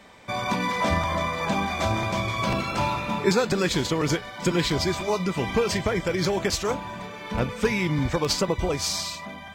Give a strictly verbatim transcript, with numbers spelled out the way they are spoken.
Is that delicious, or is it delicious? It's wonderful. Percy Faith and his orchestra, and Theme from a Summer Place.